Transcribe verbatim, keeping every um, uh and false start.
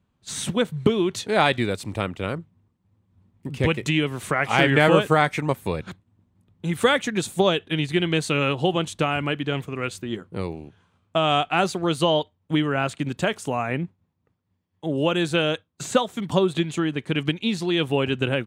swift boot. Yeah, I do that from time to time. Kick but it. Do you ever fracture I've your foot? I've never fractured my foot. He fractured his foot, and he's going to miss a whole bunch of time. Might be done for the rest of the year. Oh. Uh, as a result, we were asking the text line, what is a self-imposed injury that could have been easily avoided that had